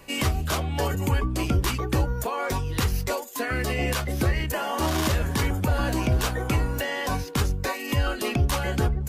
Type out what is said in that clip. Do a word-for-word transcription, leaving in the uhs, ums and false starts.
Come on with me, we go party. Let's go turn it upside down. Everybody looking at us, cause they only wanna